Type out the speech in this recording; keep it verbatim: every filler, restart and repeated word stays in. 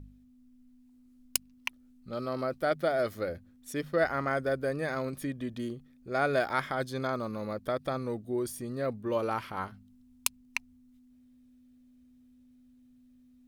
Nɔnɔmetata eve si ƒe amadede nye aŋutiɖiɖi la le axadzi na nɔnɔmetata nogo si nye blɔ la xa.